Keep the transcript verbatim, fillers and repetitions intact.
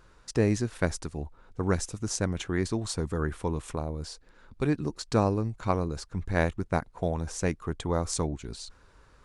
Days of festival, the rest of the cemetery is also very full of flowers, but it looks dull and colourless compared with that corner sacred to our soldiers.